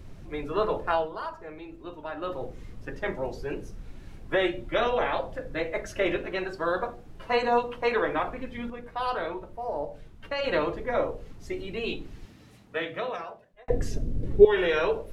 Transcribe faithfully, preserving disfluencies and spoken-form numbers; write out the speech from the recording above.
means little. Palatia means little by little. It's a temporal sense. They go out, they excated, again this verb, cato, catering, not to be confused with cato, the fall, cato, to go, C E D. They go out, ex poilio,